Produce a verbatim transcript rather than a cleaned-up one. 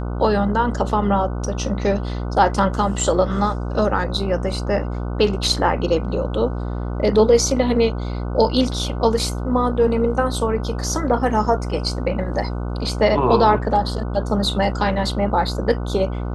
O yönden kafam rahattı. Çünkü zaten kampüs alanına öğrenci ya da işte belli kişiler girebiliyordu. E, dolayısıyla hani o ilk alışma döneminden sonraki kısım daha rahat geçti benim de. İşte hmm. o da arkadaşlarımla tanışmaya, kaynaşmaya başladık ki